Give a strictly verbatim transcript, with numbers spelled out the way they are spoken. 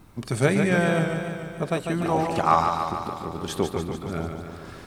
Op tv, uh, wat had je u al? Ja, dat is toch een, uh,